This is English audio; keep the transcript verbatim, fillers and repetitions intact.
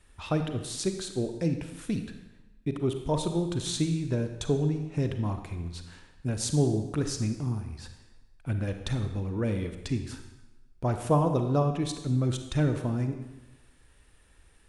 height of six or eight feet, it was possible to see their tawny head markings, their small glistening eyes, and their terrible array of teeth. By far the largest and most terrifying